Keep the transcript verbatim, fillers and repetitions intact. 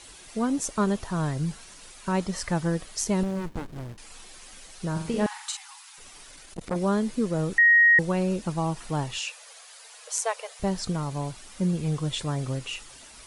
Once on a time, I discovered Samuel Butler, not the other two, but the one who wrote The Way of All Flesh, the second best novel in the English language.